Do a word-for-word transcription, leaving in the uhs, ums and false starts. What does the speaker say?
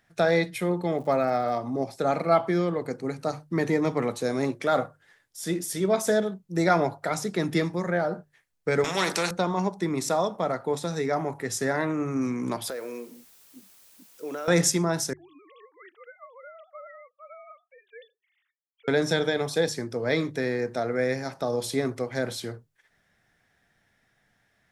está hecho como para mostrar rápido lo que tú le estás metiendo por el H D M I. Claro, sí, sí va a ser, digamos, casi que en tiempo real, pero un monitor está más optimizado para cosas, digamos, que sean, no sé, un- una décima de segundo. Suelen ser de, no sé, ciento veinte tal vez hasta doscientos hercios.